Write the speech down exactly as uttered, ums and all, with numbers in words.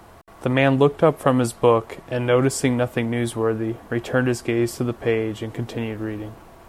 The man looked up from his book, and noticing nothing newsworthy, returned his gaze to the page and continued reading.